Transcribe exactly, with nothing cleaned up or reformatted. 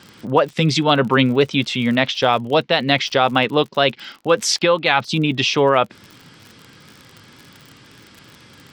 what things you want to bring with you to your next job, what that next job might look like, what skill gaps you need to shore up.